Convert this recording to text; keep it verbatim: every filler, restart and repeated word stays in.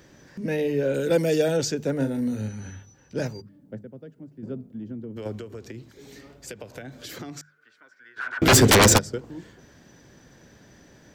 Mais euh, la meilleure, c'était Mme euh, Laroux. Ben, c'est important, je pense que les, autres, les jeunes doivent, doivent voter. C'est important, je pense. Puis je pense que les gens s'intéressent à ça.